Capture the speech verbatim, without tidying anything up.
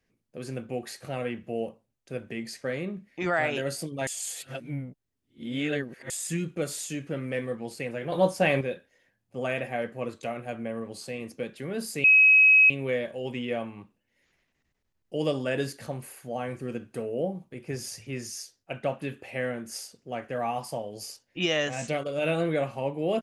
that was in the books kind of be brought to the big screen. Right. Like, there are some like yeah, super super memorable scenes. Like not not saying that the later Harry Potters don't have memorable scenes, but do you remember the scene where all the um all the letters come flying through the door because his adoptive parents, like, they're assholes. Yes. And don't, they don't let him go to Hogwarts.